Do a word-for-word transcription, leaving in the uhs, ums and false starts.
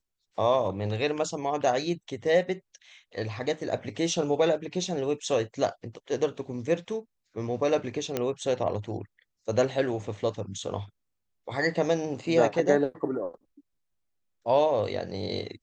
اه، من غير مثلا ما اقعد اعيد كتابه الحاجات، الابلكيشن، الموبايل ابلكيشن للويب سايت، لا انت بتقدر تكونفيرته من موبايل ابلكيشن للويب سايت على طول. فده الحلو في فلاتر بصراحه. وحاجه كمان فيها ده حاجه كده. لها علاقه بال اه يعني